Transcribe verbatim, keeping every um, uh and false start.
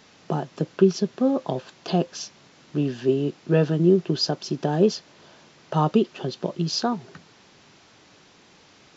but the principle of tax revenue to subsidise public transport is sound